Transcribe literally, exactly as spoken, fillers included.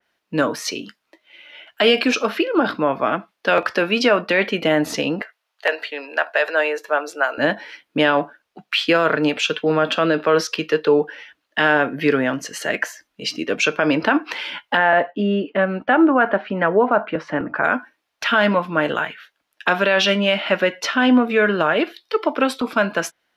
no-see. A jak już o filmach mowa, to kto widział Dirty Dancing, ten film na pewno jest Wam znany, miał upiornie przetłumaczony polski tytuł e, Wirujący seks, jeśli dobrze pamiętam. E, I e, tam była ta finałowa piosenka Time of My Life. A wyrażenie have a time of your life to po prostu fantastyczne.